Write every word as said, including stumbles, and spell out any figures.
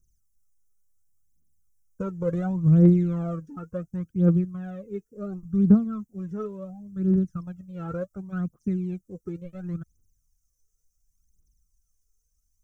सब बढ़िया हूँ भाई। और जहाँ तक है कि अभी मैं एक अ, दुविधा में उलझा हुआ हूँ, मेरे लिए समझ नहीं आ रहा है, तो मैं आपसे एक ओपिनियन लेना